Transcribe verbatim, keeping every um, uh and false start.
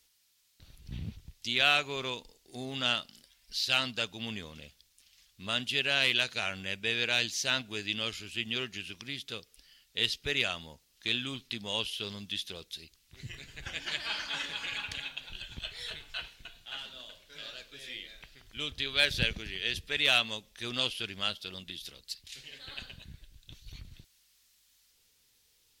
Ti auguro una santa comunione. Mangerai la carne e beverai il sangue di nostro Signore Gesù Cristo e speriamo che l'ultimo osso non ti strozzi. Ah no, era così. L'ultimo verso era così. E speriamo che un osso rimasto non ti strozzi.